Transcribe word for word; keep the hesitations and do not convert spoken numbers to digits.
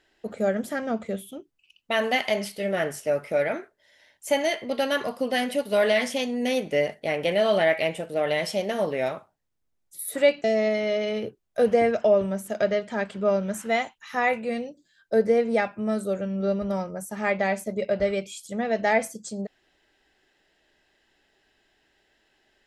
Okuyorum. Sen ne okuyorsun? Ben de endüstri mühendisliği okuyorum. Seni bu dönem okulda en çok zorlayan şey neydi? Yani genel olarak en çok zorlayan şey ne oluyor? Sürekli eee, ödev olması, ödev takibi olması ve her gün ödev yapma zorunluluğumun olması. Her derse bir ödev yetiştirme ve ders içinde